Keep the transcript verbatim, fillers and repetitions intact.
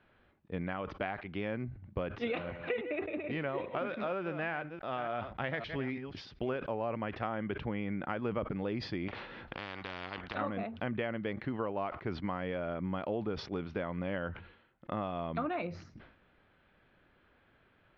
and now it's back again. But, uh, you know, other, other than that, uh, I actually split a lot of my time between, I live up in Lacey, and uh, I'm, down okay. in, I'm down in Vancouver a lot because my, uh, my oldest lives down there. Um, oh, nice.